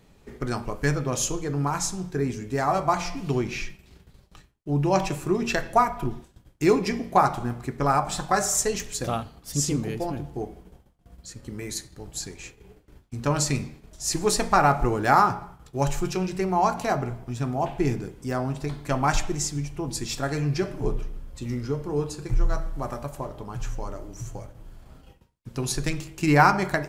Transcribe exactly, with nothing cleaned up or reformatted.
Por exemplo, a perda do açougue é no máximo três. O ideal é abaixo de dois. O do hortifruti é quatro. Eu digo quatro, né? Porque pela APA está quase seis por cento. Tá, cinco pontos e pouco. cinco vírgula cinco, cinco ponto seis. Então, assim, se você parar para olhar, o hortifruti é onde tem maior quebra, onde tem maior perda. E é onde tem, que é o mais perecível de todos. Você estraga de um dia para o outro. Se de um dia para o outro, você tem que jogar batata fora, tomate fora, uva fora. Então, você tem que criar mecanismos.